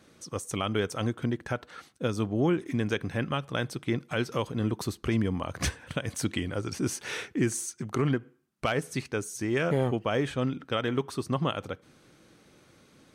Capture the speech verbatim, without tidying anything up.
was Zalando jetzt angekündigt hat, äh, sowohl in den Second-Hand-Markt reinzugehen, als auch in den Luxus-Premium-Markt reinzugehen. Also das ist, ist im Grunde beißt sich das sehr, ja. Wobei schon gerade Luxus nochmal attraktiv